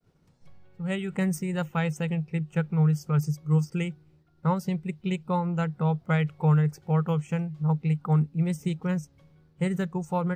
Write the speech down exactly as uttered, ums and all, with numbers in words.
So here you can see the five second clip Chuck Norris versus Bruce Lee. Now simply click on the top right corner export option. Now click on image sequence. Here is the two format